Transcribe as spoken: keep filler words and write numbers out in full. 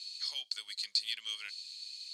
hope that we continue to move in